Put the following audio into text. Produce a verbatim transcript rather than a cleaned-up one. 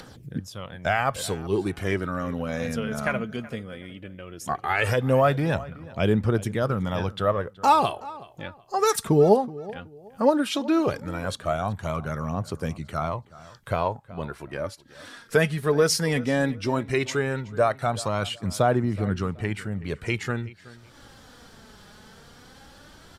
And so, and, absolutely yeah. paving her own way. And so and, it's um, kind of a good thing that you didn't notice. That I had no idea. idea. I didn't put it together, and then yeah. I looked her up. I go, oh, yeah. oh, that's cool. Yeah. I wonder if she'll do it. And then I asked Kyle, and Kyle got her on. So thank you, Kyle. Kyle, wonderful guest. Thank you for listening. Again, join patreon.com slash inside of you if you want to join Patreon. Be a patron.